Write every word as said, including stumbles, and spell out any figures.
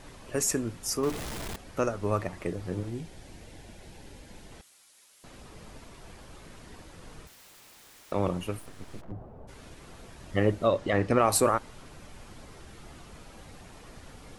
تحس ان الصوت طالع بوجع كده، فاهمني؟ تامر عاشور. يعني اه يعني تامر عاشور ع-